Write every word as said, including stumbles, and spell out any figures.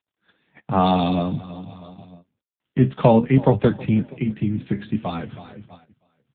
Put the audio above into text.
Uh, it's called April thirteenth, eighteen sixty-five.